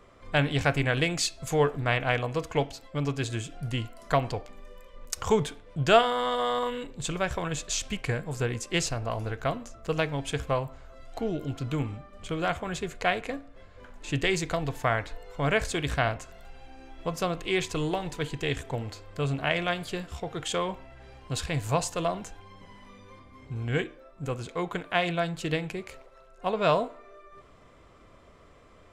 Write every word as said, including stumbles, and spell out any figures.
En je gaat hier naar links voor mijn eiland. Dat klopt, want dat is dus die kant op. Goed, dan zullen wij gewoon eens spieken of er iets is aan de andere kant. Dat lijkt me op zich wel cool om te doen. Zullen we daar gewoon eens even kijken? Als je deze kant op vaart, gewoon rechts door die gaat. Wat is dan het eerste land wat je tegenkomt? Dat is een eilandje, gok ik zo. Dat is geen vasteland. Nee, dat is ook een eilandje, denk ik. Alhoewel.